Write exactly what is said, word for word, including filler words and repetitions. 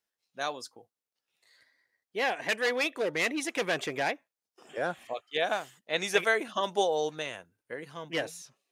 That was cool. Yeah, Henry Winkler, man. He's a convention guy. Yeah. Fuck yeah. And he's a very humble old man. Very humble. Yes.